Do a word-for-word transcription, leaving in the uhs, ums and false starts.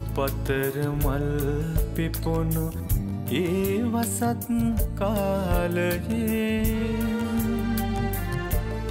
පතර මල් පිපුණු ඒ වසත් කාලයේ